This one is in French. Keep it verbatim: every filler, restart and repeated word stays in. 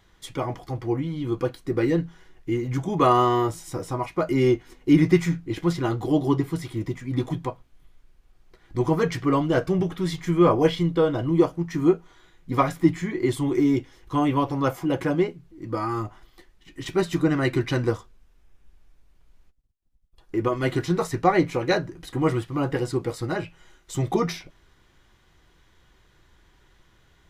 super important pour lui, il veut pas quitter Bayern. Et du coup, ben, ça, ça marche pas. Et, et il est têtu. Et je pense qu'il a un gros gros défaut, c'est qu'il est têtu. Il écoute pas. Donc en fait, tu peux l'emmener à Tombouctou si tu veux, à Washington, à New York, où tu veux. Il va rester têtu. Et, son, et quand il va entendre la foule l'acclamer, et ben, je sais pas si tu connais Michael Chandler. Et ben, Michael Chandler, c'est pareil. Tu regardes, parce que moi, je me suis pas mal intéressé au personnage. Son coach.